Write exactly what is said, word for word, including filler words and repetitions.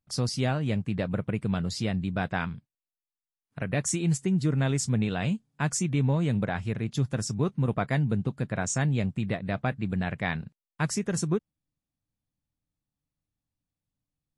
sosial yang tidak berperi kemanusiaan di Batam. Redaksi Insting Jurnalis menilai, aksi demo yang berakhir ricuh tersebut merupakan bentuk kekerasan yang tidak dapat dibenarkan. Aksi tersebut